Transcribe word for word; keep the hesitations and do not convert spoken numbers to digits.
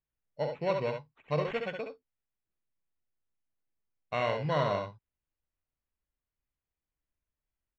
어, 좋아, 좋아. 바로 시작할까? 아, 엄마.